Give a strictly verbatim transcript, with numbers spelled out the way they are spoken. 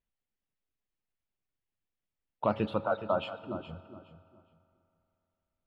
Quarteto Fantástico.